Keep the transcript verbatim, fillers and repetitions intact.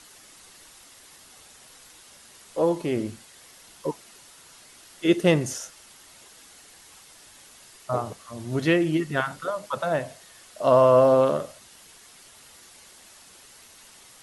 Okay. ओ Athens. हाँ, हाँ, मुझे ये ध्यान था, पता है। अ